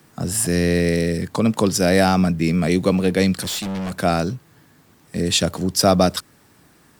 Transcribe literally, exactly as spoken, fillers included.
אז קודם כל זה היה מדהים, היו גם רגעים קשים עם הקהל, שהקבוצה בהתחלה,